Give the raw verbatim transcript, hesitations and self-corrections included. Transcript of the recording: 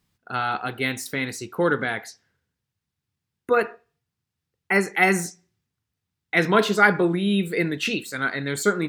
uh, against fantasy quarterbacks. But as as as much as I believe in the Chiefs, and, I, and there's certainly